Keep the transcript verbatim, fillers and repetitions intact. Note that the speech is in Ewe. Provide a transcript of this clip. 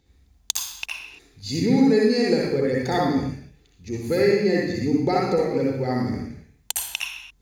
Dzinu nenye le ƒe ɖeka me. Dzovea nye dzinu gbãtɔ le ƒea me.